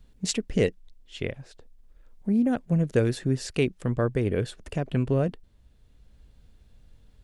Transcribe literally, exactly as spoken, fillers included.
"Mister Pitt," she asked, "were you not one of those who escaped from Barbados with Captain Blood?"